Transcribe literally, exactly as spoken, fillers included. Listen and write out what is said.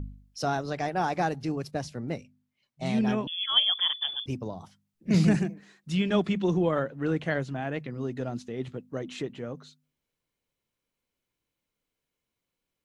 So I was like, I know I got to do what's best for me. And you know, I'm people off. Do you know people who are really charismatic and really good on stage, but write shit jokes?